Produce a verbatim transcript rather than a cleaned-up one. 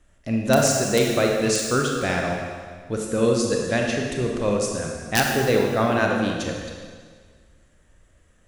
And thus did they fight this first battle with those that ventured to oppose them after they were gone out of Egypt.